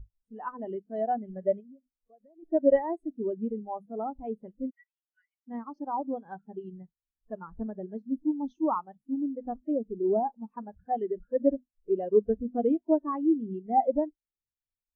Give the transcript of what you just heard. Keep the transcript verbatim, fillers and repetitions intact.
الأعلى للطيران المدني، وذلك برئاسة وزير المواصلات عيسى الفندق واثني عشر عضوا آخرين. كما اعتمد المجلس مشروع مرسوم بترقية اللواء محمد خالد الخضر إلى رتبة فريق وتعيينه نائبا